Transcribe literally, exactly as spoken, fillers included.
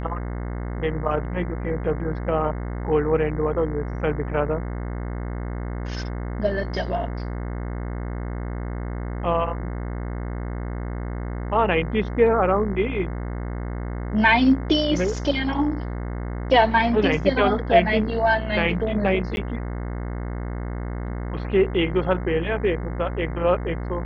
था लेकिन बाद में, क्योंकि तभी उसका कोल्ड वॉर एंड हुआ था, यूएसएसआर बिखरा था। गलत जवाब। आ, हाँ नाइन्टीज के अराउंड ही। नाइन्टीज के अराउंड क्या? नाइन्टीज के अराउंड क्या? Ninety one ninety two ninety की उसके एक दो साल पहले या फिर एक दो एक दो एक सौ